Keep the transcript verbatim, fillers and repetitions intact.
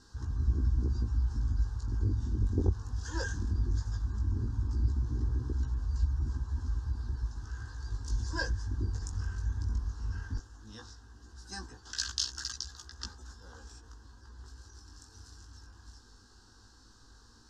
Нет. Стенка. Хорошо.